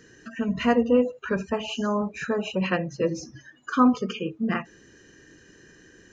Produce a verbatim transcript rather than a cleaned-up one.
Competitive professional treasure hunters complicate matters.